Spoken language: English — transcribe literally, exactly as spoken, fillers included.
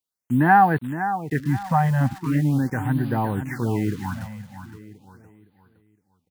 Now, if, now if you sign up for any like a one hundred dollar trade or